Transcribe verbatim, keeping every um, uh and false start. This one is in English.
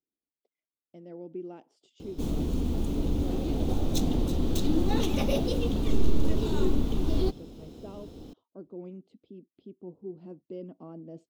And there will be lots to choose from. With myself, or going to pe- people who have been on this